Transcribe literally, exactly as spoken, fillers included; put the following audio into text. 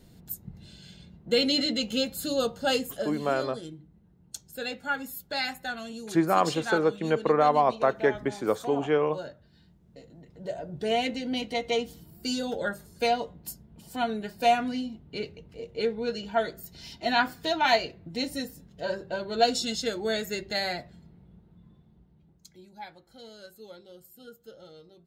They needed to get to a place of healing. So they probably spazzed out on you. Přiznám, že se zatím neprodává tak, jak by si zasloužil. The abandonment that they feel or felt from the family, it, it, it really hurts. And I feel like this is a, a relationship where is it that you have a cousin or a little sister or a little